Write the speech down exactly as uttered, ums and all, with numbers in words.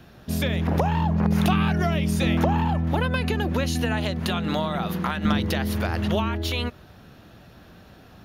Racing. Woo! Pod racing. Woo! What am I gonna wish that I had done more of on my deathbed? Watching